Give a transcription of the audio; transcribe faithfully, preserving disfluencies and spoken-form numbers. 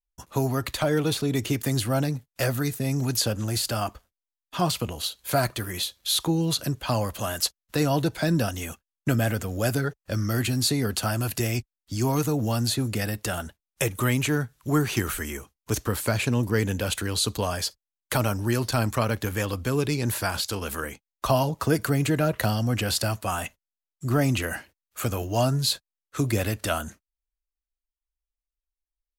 who work tirelessly to keep things running, everything would suddenly stop. Hospitals, factories, schools, and power plants, they all depend on you. No matter the weather, emergency, or time of day, you're the ones who get it done. At Grainger, we're here for you with professional-grade industrial supplies. Count on real-time product availability and fast delivery. Call, click Grainger dot com, or just stop by. Grainger, for the ones who get it done.